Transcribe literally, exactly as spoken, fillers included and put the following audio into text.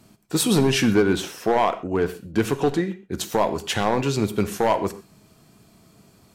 This was an issue that is fraught with difficulty, it's fraught with challenges, and it's been fraught with